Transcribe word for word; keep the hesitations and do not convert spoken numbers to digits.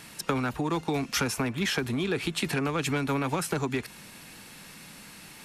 Spełna pół roku. Przez najbliższe dni Lechici trenować będą na własnych obiektach.